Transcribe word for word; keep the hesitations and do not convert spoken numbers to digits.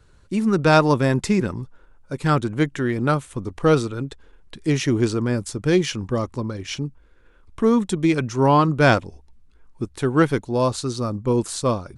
Even the Battle of Antietam accounted victory enough for the President to issue his Emancipation Proclamation, proved to be a drawn battle, with terrific losses on both sides.